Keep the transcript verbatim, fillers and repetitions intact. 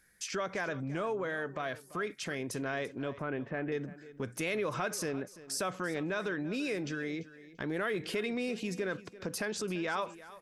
struck out of nowhere by a freight train tonight, no pun intended, with Daniel Hudson suffering another knee injury. I mean, are you kidding me? He's going to potentially be out